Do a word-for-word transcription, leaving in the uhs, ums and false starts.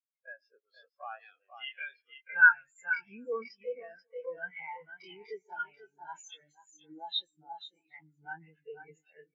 defensive was surprisingly defense. Guys, if you want to get bigger hair, do you desire lustrous, luscious muscles and run your fingers through